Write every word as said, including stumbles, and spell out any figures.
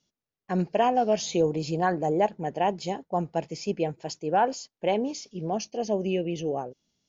Emprar la versió original del llargmetratge quan participi en festivals, premis i mostres audiovisuals.